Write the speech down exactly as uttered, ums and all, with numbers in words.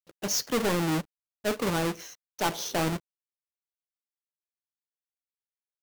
ysgrifennu y gwaith darllen